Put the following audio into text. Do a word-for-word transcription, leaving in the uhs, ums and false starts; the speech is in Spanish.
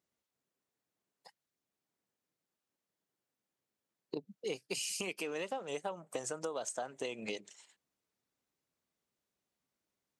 Es que, que me deja, me deja pensando bastante en el,